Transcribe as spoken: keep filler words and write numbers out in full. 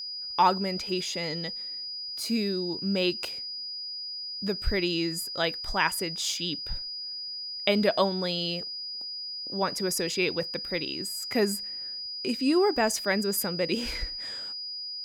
augmentation to make the pretties like placid sheep and to only want to associate with the pretties. Because if you were best friends with somebody